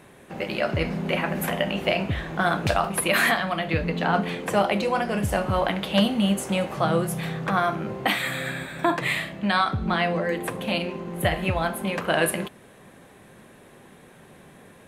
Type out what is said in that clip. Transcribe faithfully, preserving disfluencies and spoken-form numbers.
video. They, they haven't said anything, um, but obviously I want to do a good job. So I do want to go to Soho, and Kane needs new clothes. Um, not my words. Kane said he wants new clothes, and